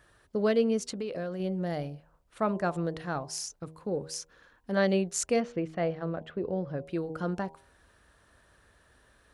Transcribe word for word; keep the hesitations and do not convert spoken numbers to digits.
The wedding is to be early in May, from Government House, of course, and I need scarcely say how much we all hope you will come back.